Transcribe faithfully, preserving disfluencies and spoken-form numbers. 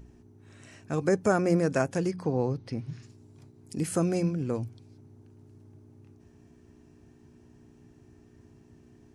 הרבה פעמים ידעת לקרוא אותי. לפעמים לא.